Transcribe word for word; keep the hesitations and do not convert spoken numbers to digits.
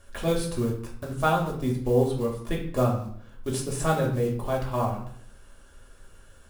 close to it and found that these balls were of thick gum, which the sun had made quite hard.